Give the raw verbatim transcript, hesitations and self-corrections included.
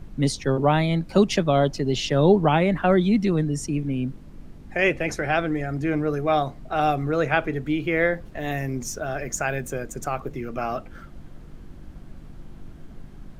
Mister Ryan Kochevar to the show. Ryan, how are you doing this evening? Hey, thanks for having me. I'm doing really well. I'm really happy to be here and uh, excited to, to talk with you about